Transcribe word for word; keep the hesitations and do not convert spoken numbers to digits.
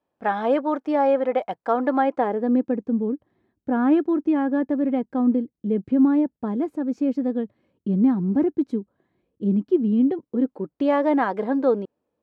പ്രായപൂർത്തിയായവരുടെ അക്കൗണ്ടുമായി താരതമ്യപ്പെടുത്തുമ്പോൾ പ്രായപൂർത്തിയാകാത്തവരുടെ അക്കൗണ്ടിൽ ലഭ്യമായ പല സവിശേഷതകൾ എന്നെ അമ്പരപ്പിച്ചു. എനിക്ക് വീണ്ടും ഒരു കുട്ടിയാകാൻ ആഗ്രഹം തോന്നി.